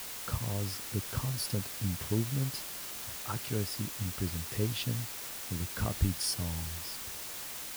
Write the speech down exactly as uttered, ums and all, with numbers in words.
cause the constant improvement of accuracy in presentation of the copied songs.